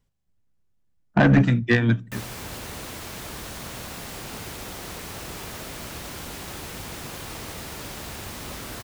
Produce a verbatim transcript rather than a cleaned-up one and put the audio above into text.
حد كان جامد كده.